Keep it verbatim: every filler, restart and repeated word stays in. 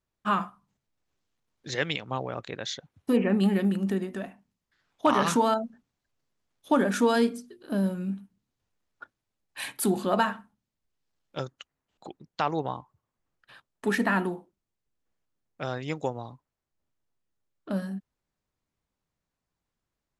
啊，人名吗？我要给的是对，人名人名，对对对，或者啊，说或者说嗯组合吧，呃，国大陆吗？不是大陆，呃，英国吗？嗯